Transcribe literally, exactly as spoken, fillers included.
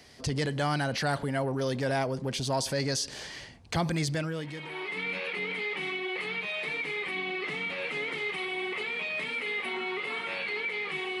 to get it done at a track we know we're really good at, which is Las Vegas. Company's been really good.